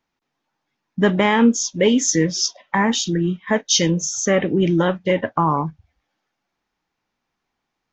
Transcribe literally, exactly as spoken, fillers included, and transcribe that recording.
The band's bassist Ashley Hutchins said We loved it all.